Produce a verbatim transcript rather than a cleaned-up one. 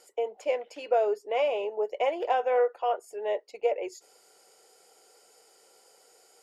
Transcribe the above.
in Tim Tebow's name with any other consonant to get a